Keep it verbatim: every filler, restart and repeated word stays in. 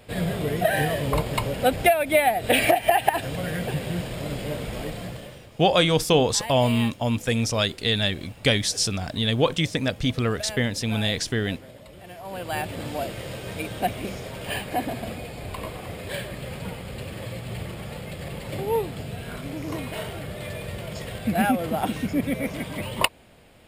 Let's go again. What are your thoughts on, on things like, you know, ghosts and that? You know, what do you think that people are experiencing when they experience? And it only lasted, what, eight seconds? That was awesome.